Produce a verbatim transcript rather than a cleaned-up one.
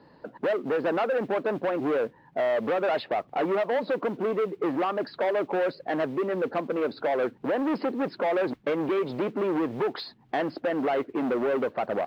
Well, there's another important point here, uh, Brother Ashfaq. Uh, you have also completed Islamic Scholar course and have been in the company of scholars. When we sit with scholars, engage deeply with books and spend life in the world of fatwa.